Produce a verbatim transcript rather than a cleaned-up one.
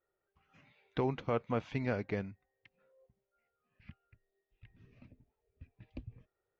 Don't hurt my finger again.